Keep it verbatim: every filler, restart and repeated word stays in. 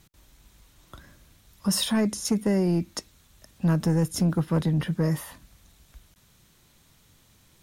Oes rhaid ti ddeud nad oeddet ti'n gwybod unrhyw beth?